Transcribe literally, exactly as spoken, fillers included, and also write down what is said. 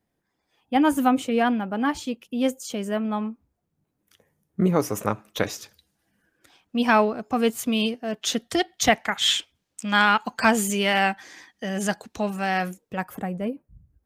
Ja nazywam się Joanna Banasik i jest dzisiaj ze mną Michał Sosna. Cześć. Michał, powiedz mi, czy ty czekasz na okazje zakupowe w Black Friday?